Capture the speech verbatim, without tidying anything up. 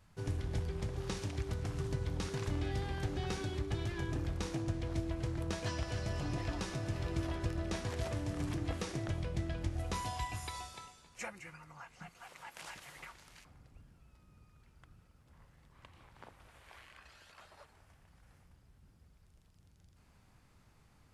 Driving, driving on the left, left, left, left, left. Here we go.